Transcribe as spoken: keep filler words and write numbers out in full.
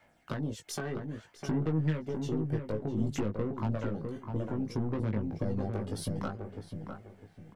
단 이십사 일 중동해역에 진입했다고 이지역을 감지하는 미군 중부사령부가 이날 밝혔습니다.